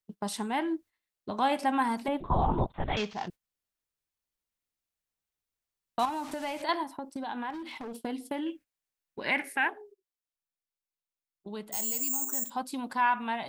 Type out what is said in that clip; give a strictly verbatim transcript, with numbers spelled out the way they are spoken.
البشاميل لغاية لما هتلاقي قوامه ابتدى يتقل. قوامه ابتدى يتقل هتحطي بقى ملح وفلفل وقرفة وتقلبي. ممكن تحطي مكعب مرق